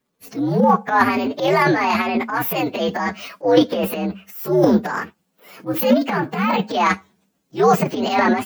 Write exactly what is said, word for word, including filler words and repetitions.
sitten muokkaa hänen elämää ja hänen asenteitaan oikeaan suuntaan. Mutta se, mikä on tärkeää Joosefin elämässä,